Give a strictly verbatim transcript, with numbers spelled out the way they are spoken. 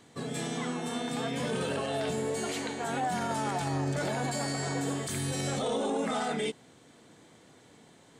Oh, mommy.